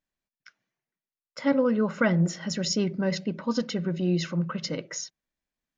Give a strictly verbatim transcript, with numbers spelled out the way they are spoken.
"Tell All Your Friends" has received mostly positive reviews from critics.